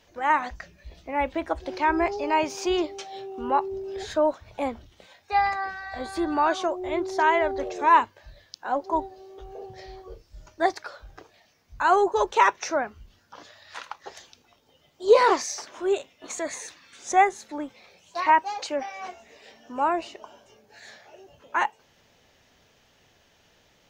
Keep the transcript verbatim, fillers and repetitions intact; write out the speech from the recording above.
back, and I pick up the camera, and I see Marshall, and I see Marshall inside of the trap. I'll go. Let's go. I will go capture him. Yes, we successfully captured Marshall. I